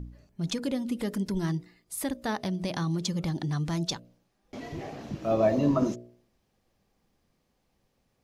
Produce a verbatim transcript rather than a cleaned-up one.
Mojogedang tiga Gentungan, serta M T A Mojogedang enam Bancak. Bahwa ini men